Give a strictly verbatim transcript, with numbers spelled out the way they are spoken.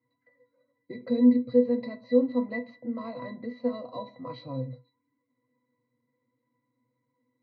Wir können die Präsentation vom letzten Mal ein bisschen aufmascheln.